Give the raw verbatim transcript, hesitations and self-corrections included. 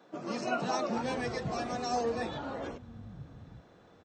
Diesen Tag können wir make it by my holding.